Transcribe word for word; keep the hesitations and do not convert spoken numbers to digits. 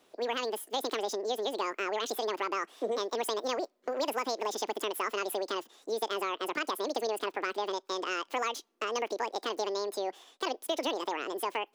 we were having this very same conversation years and years ago. Uh, we were actually sitting down with Rob Bell, mm-hmm. and, and we're saying that, you know, we, we have this love-hate relationship with the term itself, and obviously we kind of used it as our as our podcast name because we knew it was kind of provocative, and, it, and uh, for a large uh, number of people, it, it kind of gave a name to kind of a spiritual journey that they were on. And so for